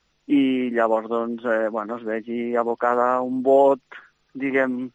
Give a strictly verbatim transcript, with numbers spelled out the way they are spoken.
i llavors doncs, eh, bueno, es vegi abocada a un vot, diguem,